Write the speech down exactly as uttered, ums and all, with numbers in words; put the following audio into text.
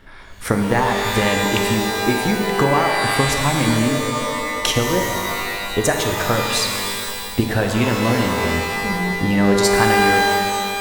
From that, then, if you if you go out the first time and you kill it, it's actually a curse because you didn't learn anything. You know, it's just kind of your